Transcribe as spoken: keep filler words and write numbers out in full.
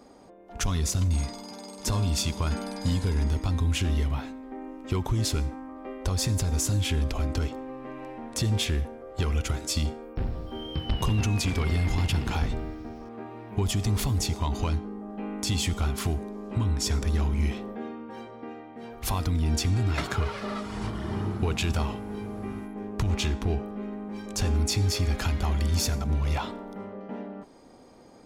创业三年，早已习惯一个人的办公室夜晚，由亏损到现在的三十人团队，坚持有了转机。空中几朵烟花绽开，我决定放弃狂欢，继续赶赴梦想的邀约。发动引擎的那一刻，我知道不止步才能清晰地看到理想的模样。